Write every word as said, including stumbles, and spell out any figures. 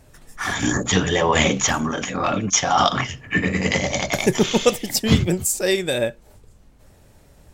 Do a little head tumble at their own target. What did you even say there?